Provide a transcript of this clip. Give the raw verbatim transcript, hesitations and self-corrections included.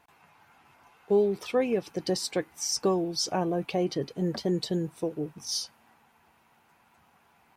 All three of the district's schools are located in Tinton Falls.